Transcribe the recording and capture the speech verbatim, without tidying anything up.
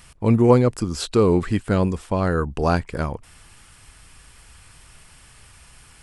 On going up to the stove, he found the fire black out.